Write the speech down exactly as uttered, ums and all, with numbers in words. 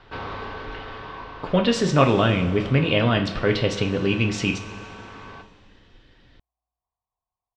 Qantas is not alone, with many airlines protesting that leaving seats